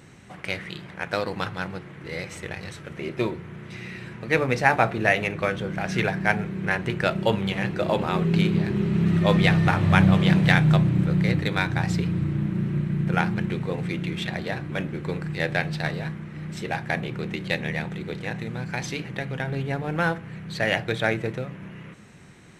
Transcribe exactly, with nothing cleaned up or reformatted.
Cavey atau rumah marmut ya, istilahnya seperti itu. Oke pemirsa, apabila ingin konsultasi silahkan nanti ke omnya, ke Om Audi ya, om yang tampan, om yang cakep. Oke, terima kasih telah mendukung video saya, mendukung kegiatan saya. Silahkan ikuti channel yang berikutnya. Terima kasih, ada kurang lebihnya mohon maaf. Saya Agus Wahidodo.